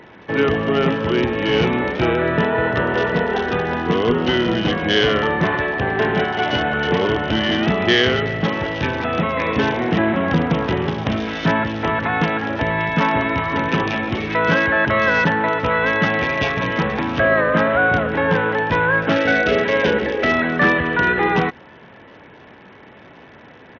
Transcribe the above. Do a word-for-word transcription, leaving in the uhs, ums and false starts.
differently intent. Oh, do you care? Oh, do you care?